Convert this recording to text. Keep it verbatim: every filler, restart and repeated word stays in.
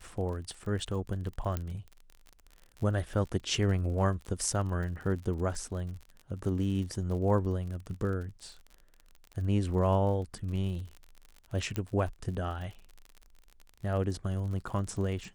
fords first opened upon me, when I felt the cheering warmth of summer and heard the rustling of the leaves and the warbling of the birds, and these were all to me, I should have wept to die. Now it is my only consolation